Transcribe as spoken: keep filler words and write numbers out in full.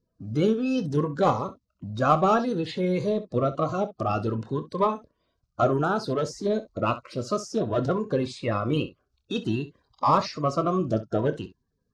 देवी दुर्गा जाबाली ऋषेः पुरतः प्रादुर्भूत्वा अरुणासुरस्य राक्षसस्य वधं करिष्यामि इति आश्वासनं दत्तवती।